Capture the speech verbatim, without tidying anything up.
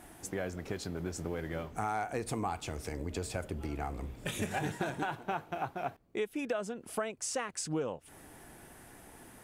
It's the guys in the kitchen that this is the way to go. Uh, it's a macho thing. We just have to beat on them. If he doesn't, Frank Sachs will.